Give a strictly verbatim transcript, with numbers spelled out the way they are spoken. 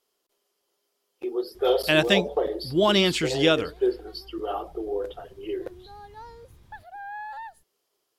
He was thus and I think one answers the other. Business throughout the wartime years.